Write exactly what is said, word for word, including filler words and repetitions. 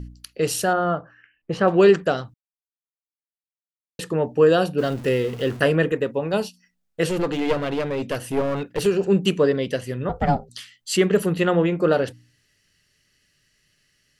esa, esa vuelta es como puedas durante el timer que te pongas. Eso es lo que yo llamaría meditación. Eso es un tipo de meditación, ¿no? Pero siempre funciona muy bien con la respiración.